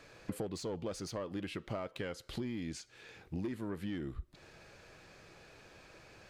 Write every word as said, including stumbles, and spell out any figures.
Fold the Soul, Bless His Heart Leadership Podcast. Please leave a review.